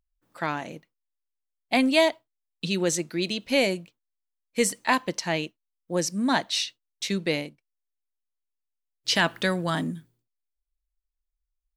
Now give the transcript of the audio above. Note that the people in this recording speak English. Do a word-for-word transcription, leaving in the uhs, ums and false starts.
cried. And yet he was a greedy pig. His appetite was much too big. Chapter one.